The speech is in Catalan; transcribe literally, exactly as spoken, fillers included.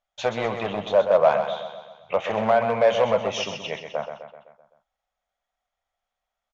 s'havia utilitzat abans, refilmant només el mateix subjecte.